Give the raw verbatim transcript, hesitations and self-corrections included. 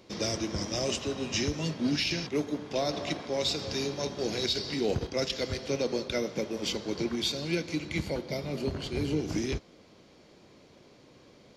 Dado em Manaus, todo dia uma angústia, preocupado que possa ter uma ocorrência pior. Praticamente toda a bancada está dando sua contribuição e aquilo que faltar nós vamos resolver.